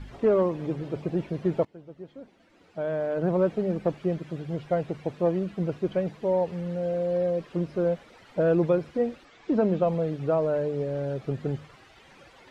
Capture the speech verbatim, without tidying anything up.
Zabezpieczyliśmy kilka przejść dla pieszych. Rewelacyjnie został przyjęty przez mieszkańców poprawić bezpieczeństwo przy ulicy Lubelskiej i zamierzamy iść dalej tym, tym